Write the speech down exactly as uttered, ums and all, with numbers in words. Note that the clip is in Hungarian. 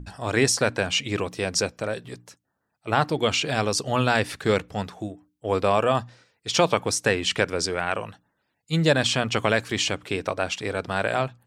a részletes írott jegyzettel együtt. Látogass el az onlifekör pont hu oldalra, és csatlakozz te is kedvező áron. Ingyenesen csak a legfrissebb két adást éred már el,